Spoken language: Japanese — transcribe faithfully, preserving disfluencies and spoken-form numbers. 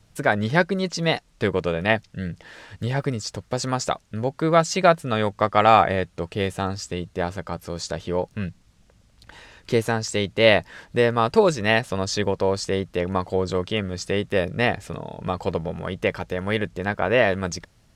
つがにひゃくにちめということでね、うん、にひゃくにち突破しました。僕はしがつのよっかから、えー、っと計算していて、朝活をした日を、うん、計算していて、でまあ当時ねその仕事をしていて、まあ工場勤務していてね、そのまあ子供もいて家庭もいるって中で、まあ時